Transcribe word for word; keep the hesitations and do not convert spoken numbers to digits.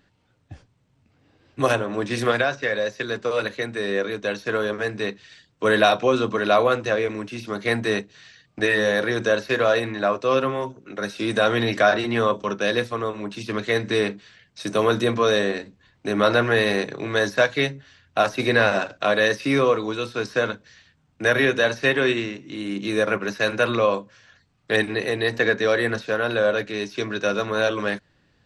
Bueno, muchísimas gracias, agradecerle a toda la gente de Río Tercero, obviamente, por el apoyo, por el aguante. Había muchísima gente de Río Tercero ahí en el autódromo. Recibí también el cariño por teléfono, muchísima gente se tomó el tiempo de, de mandarme un mensaje. Así que nada, agradecido, orgulloso de ser de Río Tercero y, y, y de representarlo en, en esta categoría nacional. La verdad que siempre tratamos de dar lo mejor.